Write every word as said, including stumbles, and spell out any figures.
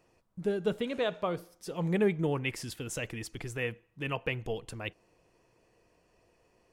The the thing about both... So I'm going to ignore Nix's for the sake of this because they're they're not being bought to make...